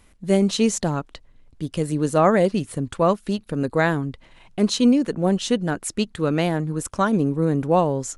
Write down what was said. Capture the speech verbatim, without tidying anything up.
Then she stopped, because he was already some twelve feet from the ground, and she knew that one should not speak to a man who was climbing ruined walls.